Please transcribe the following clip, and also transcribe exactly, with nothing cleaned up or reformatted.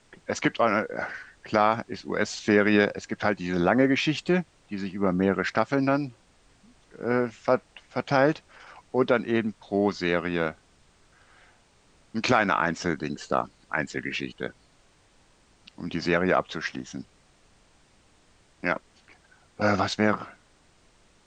es gibt eine, klar, ist U S-Serie, es gibt halt diese lange Geschichte, die sich über mehrere Staffeln dann äh, verteilt und dann eben pro Serie ein kleiner Einzeldings da, Einzelgeschichte, um die Serie abzuschließen. Ja, äh, was wäre...